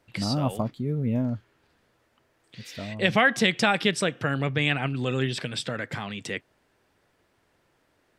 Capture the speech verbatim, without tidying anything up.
Nah, so. fuck you, yeah. If our TikTok gets like permaban, I'm literally just gonna start a county tick.